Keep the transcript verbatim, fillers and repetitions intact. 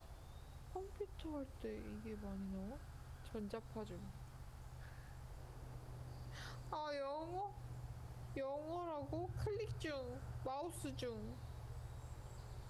컴퓨터 할 때 이게 많이 나와? 전자파줌. 아, 영어? 영어라고? 클릭 중, 마우스 중.